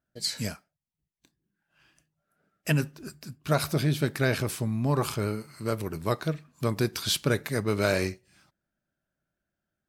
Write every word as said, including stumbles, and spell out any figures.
Ja. En het, het, het prachtige is, wij krijgen vanmorgen, wij worden wakker, want dit gesprek hebben wij